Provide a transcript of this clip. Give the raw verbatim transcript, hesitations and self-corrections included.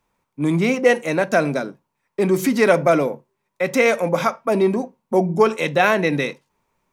ndu njeyiɗen e natal ngal e ndu fijira balo ete ombo haɓɓani ndu ɓoggol e daande nde.